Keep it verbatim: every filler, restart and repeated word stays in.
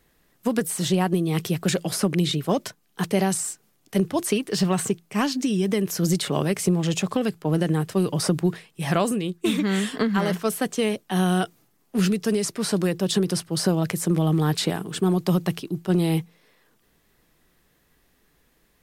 vôbec žiadny nejaký akože osobný život. A teraz ten pocit, že vlastne každý jeden cudzí človek si môže čokoľvek povedať na tvoju osobu, je hrozný. Uh-huh, uh-huh. Ale v podstate uh, už mi to nespôsobuje to, čo mi to spôsobovalo, keď som bola mladšia. Už mám od toho taký úplne